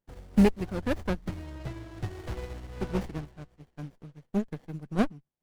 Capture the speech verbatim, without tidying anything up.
Mit Nicole Köpfer. Ich begrüße ganz herzlich ganz unsere Schulter. Schönen guten Morgen.